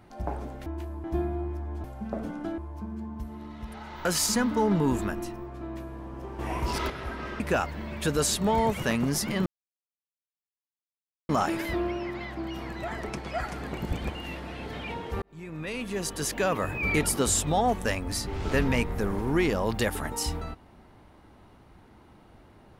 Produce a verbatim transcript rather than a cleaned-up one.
A simple movement. Wake up to the small things in life. You may just discover it's the small things that make the real difference.